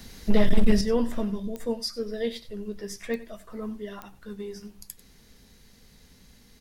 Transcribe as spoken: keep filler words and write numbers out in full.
In der Revision vom Berufungsgericht im District of Columbia abgewiesen.